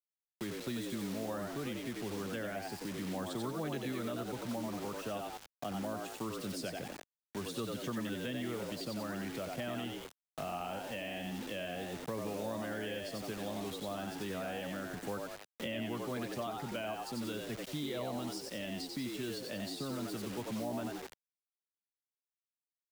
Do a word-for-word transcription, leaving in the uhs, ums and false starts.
please do more, including people who were there asked if we do more. So we're going to do another Book of Mormon workshop on March first and second. We're still determining the venue. It will be somewhere in Utah County uh, and uh, Provo-Orem area, something along those lines, Lehigh, American Fork. And we're going to talk about some of the, the key elements and speeches and sermons of the Book of Mormon.